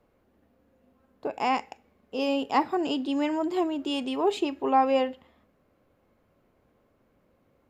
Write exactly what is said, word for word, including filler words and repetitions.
তো এই এখন এই ডিমের মধ্যে আমি দিয়ে দিব সেই পোলাওয়ের